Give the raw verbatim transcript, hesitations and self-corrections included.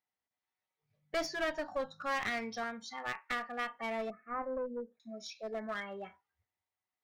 به صورت خودکار انجام شود، اغلب برای حل یک مشکل معین.